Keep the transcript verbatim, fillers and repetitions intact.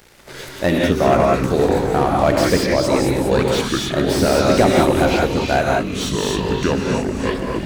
and provided for, um, I expect by the end of the week. And so the government will have to put that on. So the government will have